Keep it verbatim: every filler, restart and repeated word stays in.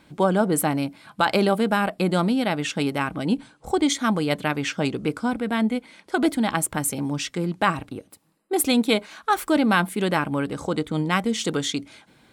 بالا بزنه و علاوه بر ادامه روش‌های درمانی خودش هم باید روش‌هایی رو به کار ببنده تا بتونه از پس این مشکل بر بیاد. مثل اینکه افکار منفی رو در مورد خودتون نداشته باشید